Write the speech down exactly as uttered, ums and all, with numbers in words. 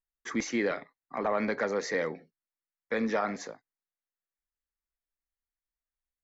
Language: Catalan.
Suïcida, al davant de casa seu. Venjança.